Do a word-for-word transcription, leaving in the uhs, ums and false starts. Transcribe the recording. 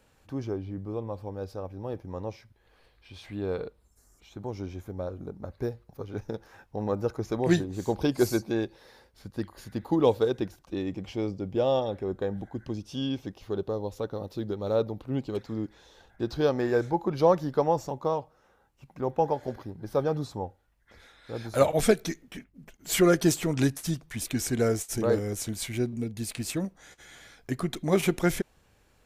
Tout, j'ai eu besoin de m'informer assez rapidement et puis maintenant je, je suis, euh, c'est bon, j'ai fait ma, ma paix. Enfin, on va dire que c'est bon, oui. j'ai compris que c'était c'était cool en fait et que c'était quelque chose de bien, qu'il y avait quand même beaucoup de positif et qu'il fallait pas avoir ça comme un truc de malade non plus qui va tout détruire. Mais il y a beaucoup de gens qui commencent encore, qui l'ont pas encore compris. Mais ça vient doucement. Alors en fait, sur la question de l'éthique, puisque c'est ouais. le sujet de notre discussion, écoute, moi je préfère